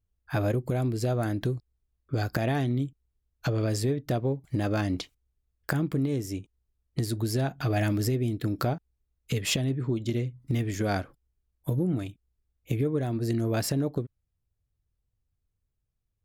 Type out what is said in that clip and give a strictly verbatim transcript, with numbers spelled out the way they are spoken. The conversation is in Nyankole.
abarikurambuza abantu, bakarani, ababazi b'ebitabo n'abandi. Kampuni ezi niziguza abarambuzi ebintu nka ebishushani ebihugire n'ebijwaro. Obumwe ebyoburambuzi nobaasa no